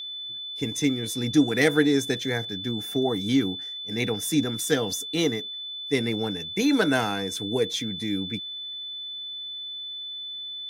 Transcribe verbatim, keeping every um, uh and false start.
continuously do whatever it is that you have to do for you, and they don't see themselves in it, then they want to demonize what you do.